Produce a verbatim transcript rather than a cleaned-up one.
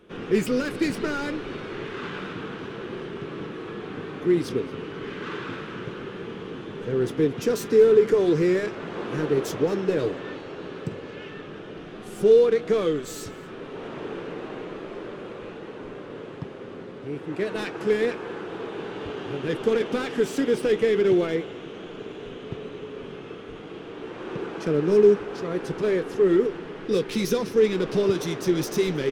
He's left his man. Griezmann. There has been just the early goal here, and it's one nil. Forward it goes. He can get that clear. And they've got it back as soon as they gave it away. Çalhanoğlu tried to play it through. Look, he's offering an apology to his teammates.